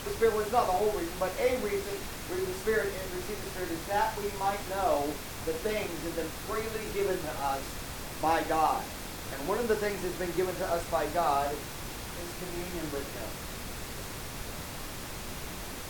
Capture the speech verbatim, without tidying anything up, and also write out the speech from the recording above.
the Spirit, well, it's not the whole reason, but a reason we the Spirit and receive the Spirit is that we might know the things that have been freely given to us by God. And one of the things that's been given to us by God is communion with Him.